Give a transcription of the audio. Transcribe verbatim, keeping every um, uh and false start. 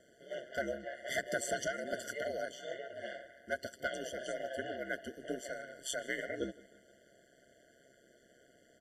حتى الشجرة ما تقطعوهاش، لا تقطعوا شجرة ولا تؤذوا صغيرا.